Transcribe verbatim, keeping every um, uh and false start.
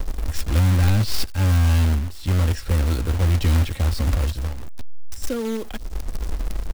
explain that, and you might explain a little bit what you're doing with your capstone project development. So